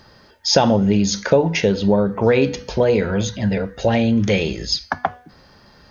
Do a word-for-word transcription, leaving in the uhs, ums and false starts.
Some of these coaches were great players in their playing days.